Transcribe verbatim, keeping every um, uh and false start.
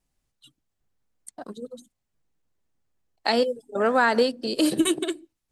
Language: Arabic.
ايوه، برافو عليكي.